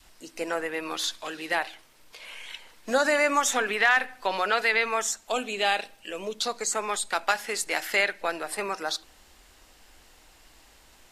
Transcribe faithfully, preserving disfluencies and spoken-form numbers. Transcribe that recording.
y que no debemos olvidar. No debemos olvidar, como no debemos olvidar, lo mucho que somos capaces de hacer cuando hacemos las cosas.